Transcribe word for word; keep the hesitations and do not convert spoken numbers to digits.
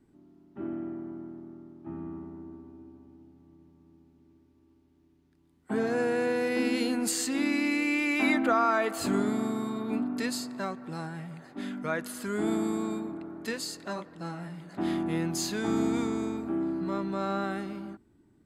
Rain, see right through this outline, right through this outline, into my mind.